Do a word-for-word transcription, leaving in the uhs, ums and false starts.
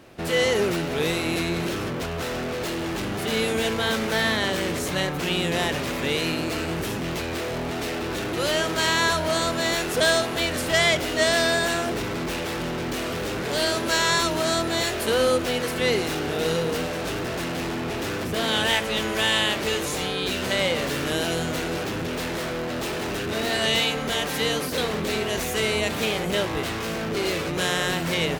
Tearing rain, tear in my mind and slapped me right in the face. Well, my woman told me to straighten up. Well, my woman told me to straighten up. Start acting right 'cause she had enough. Well, ain't much else on me to say, I can't help it if my head